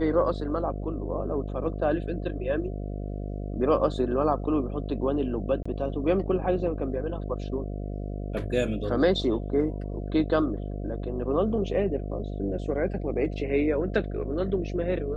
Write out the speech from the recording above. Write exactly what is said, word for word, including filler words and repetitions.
بيرقص الملعب كله. اه لو اتفرجت عليه في انتر ميامي بيرقص الملعب كله، بيحط جوان اللوبات بتاعته، بيعمل كل حاجه زي ما كان بيعملها في برشلونه. طب جامد والله. فماشي اوكي اوكي كمل، لكن رونالدو مش قادر خلاص، الناس سرعتك ما بقتش هي، وانت ك- رونالدو مش مهاري.